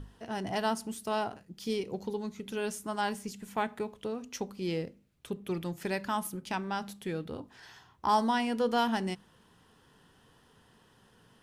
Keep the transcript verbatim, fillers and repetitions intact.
Hani Erasmus'taki okulumun kültür arasında neredeyse hiçbir fark yoktu. Çok iyi tutturdum. Frekans mükemmel tutuyordu. Almanya'da da hani